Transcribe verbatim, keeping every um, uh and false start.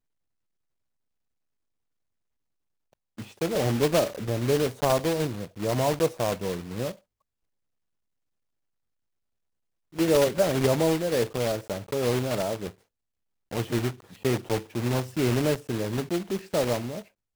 İşte de onda da Dembele sağda oynuyor. Yamal da sağda oynuyor. Bir de oradan Yamal'ı nereye koyarsan koy oynar abi. O çocuk şey topçunun nasıl yeni meselelerini buldu işte adamlar.